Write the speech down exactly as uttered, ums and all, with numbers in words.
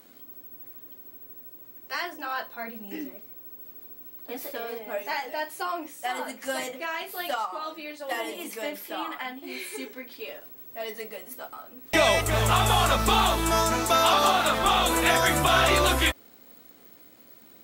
That is not party music. Yes, it so is. Party that music. That song sucks. That is a good. The guy's like song. twelve years old. That is he's a good fifteen song. And he's super cute. That is a good song. Yo, I'm on a boat. I'm on a boat. Everybody looking.